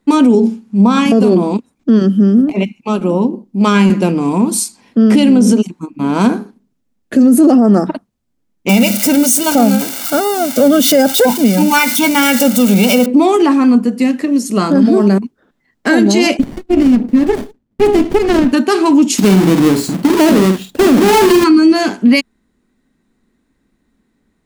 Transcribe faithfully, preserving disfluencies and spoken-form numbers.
Marul, maydanoz. Hı hı. Evet, marul, maydanoz, Hı hı. kırmızı lahana. Kırmızı lahana. Evet, kırmızı lahana. Ha, onu şey yapacak mıyım? Bunlar kenarda duruyor. Evet, mor lahana da diyor, kırmızı lahana, Hı hı. mor lahana. Önce böyle yapıyorum. Bir de kenarda da havuç rendeliyorsun. Evet. Mor lahananı